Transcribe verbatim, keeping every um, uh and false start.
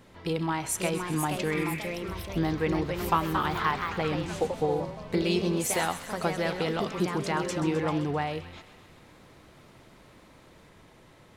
being my escape in my dream, remembering all the fun that I had playing football, believe in yourself because there'll be a lot of people doubting you along the way.